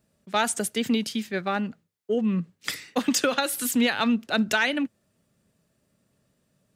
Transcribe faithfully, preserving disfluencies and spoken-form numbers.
war es das definitiv. Wir waren oben und du hast es mir am, an deinem